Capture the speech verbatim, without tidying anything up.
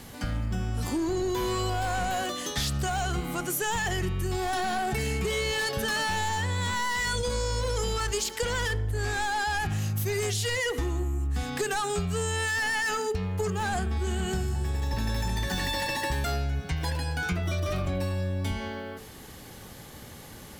A rua estava deserta e até a lua discreta fingiu que não deu por nada.